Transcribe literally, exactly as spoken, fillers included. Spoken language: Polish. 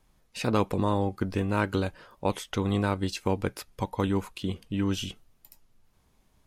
Siadał pomału, gdy nagle odczuł nienawiść wobec pokojówki Józi.